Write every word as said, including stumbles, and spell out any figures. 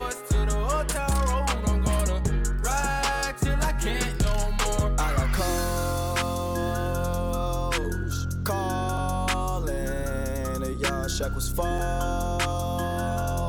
to the hotel room, I'm gonna ride till I can't no more. I got calls calling, the y'all shackles fall.